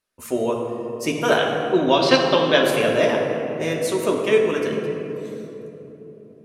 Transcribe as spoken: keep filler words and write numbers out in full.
få sitta där, oavsett om vems fel det är. Så funkar ju politik.